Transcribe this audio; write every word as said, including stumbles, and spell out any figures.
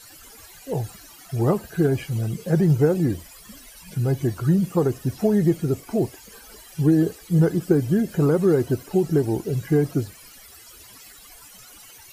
of wealth creation and adding value to make a green product before you get to the port, where, you know, if they do collaborate at port level and create this